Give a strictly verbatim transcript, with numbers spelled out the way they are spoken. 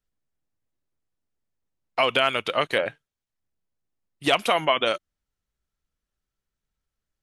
Oh, Dino. Okay. Yeah, I'm talking about the.